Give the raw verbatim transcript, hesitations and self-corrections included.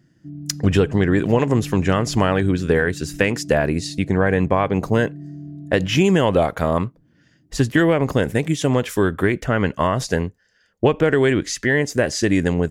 Would you like for me to read it? One of them is from John Smiley, who's there. He says, thanks, daddies. You can write in Bob and Clint at gmail dot com. He says, dear Bob and Clint, thank you so much for a great time in Austin. What better way to experience that city than with